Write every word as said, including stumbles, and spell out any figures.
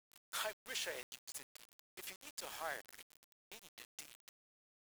I wish I had used Indeed. If you need to hire, you need Indeed.